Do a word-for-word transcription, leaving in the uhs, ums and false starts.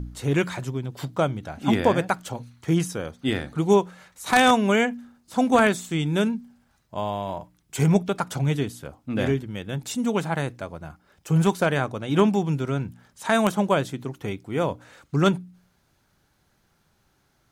죄를 가지고 있는 국가입니다. 형법에 예. 딱 돼 있어요. 예. 그리고 사형을 선고할 수 있는 어, 죄목도 딱 정해져 있어요. 네. 예를 들면은 친족을 살해했다거나 존속 살해하거나 이런 부분들은 사형을 선고할 수 있도록 돼 있고요. 물론